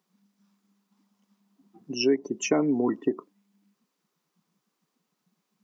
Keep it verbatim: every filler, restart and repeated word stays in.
джеки чан мультик